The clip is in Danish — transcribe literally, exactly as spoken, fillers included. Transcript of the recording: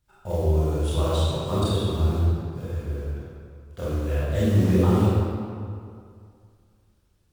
Og øh, så er der så fremtidsmarkedet, øh, der vil være alle mulige andre